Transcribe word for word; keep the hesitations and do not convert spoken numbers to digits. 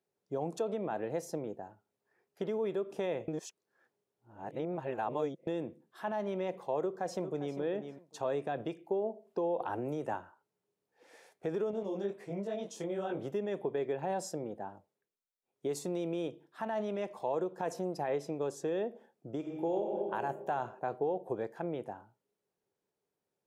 영적인 말을 했습니다. 그리고 이렇게 말 남아있는 하나님의 거룩하신 분임을 저희가 믿고 또 압니다. 베드로는 오늘 굉장히 중요한 믿음의 고백을 하였습니다. 예수님이 하나님의 거룩하신 자이신 것을 믿고 알았다라고 고백합니다.